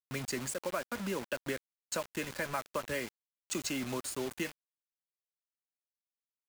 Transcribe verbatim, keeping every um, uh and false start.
Minh Chính sẽ có bài phát biểu đặc biệt trong phiên khai mạc toàn thể, chủ trì một số phiên